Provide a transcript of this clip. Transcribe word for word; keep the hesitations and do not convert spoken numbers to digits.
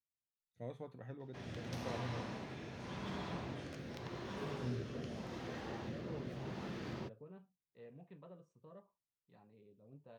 خلاص، هتبقى حلوه جدا كده نفكر عليها. امم. وفي برضه في البلكونه، آه، ممكن بدل الستاره، يعني لو انت